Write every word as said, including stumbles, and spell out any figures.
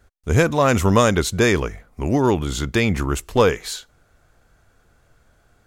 The headlines remind us daily the world is a dangerous place.